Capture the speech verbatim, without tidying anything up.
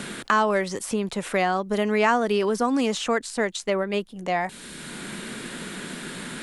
Hours it seemed to Frale, but in reality it was only a short search they were making there.